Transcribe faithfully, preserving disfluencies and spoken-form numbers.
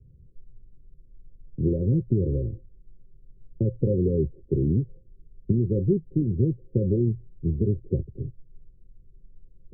Глава первая. Отправляясь в круиз, не забудьте взять с собой взрывчатку.